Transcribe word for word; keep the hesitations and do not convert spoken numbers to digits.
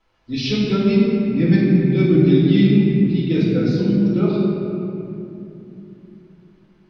Ne chom ganit nemet un nebeud liennoù degas da soñj deoc'h ?